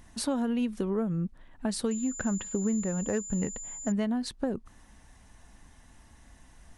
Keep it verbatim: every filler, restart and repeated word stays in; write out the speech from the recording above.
I saw her leave the room. I saw you come to the window and open it, and then I spoke.